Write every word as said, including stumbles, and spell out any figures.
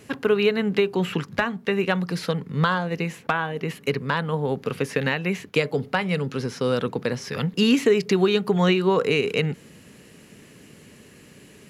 provienen de consultantes, digamos que son madres, padres, hermanos o profesionales que acompañan un proceso de recuperación y se distribuyen, como digo, eh, en